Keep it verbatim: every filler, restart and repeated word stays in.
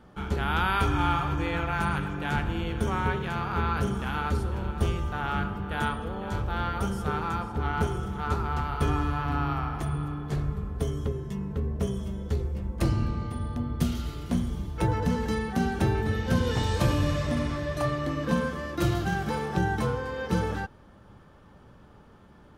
จาเวราจานิพายาจาสุขิตาจาโหตาสาพัทธา